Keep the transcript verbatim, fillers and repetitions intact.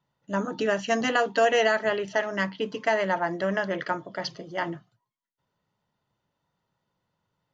La motivación del autor era realizar una crítica del abandono del campo castellano.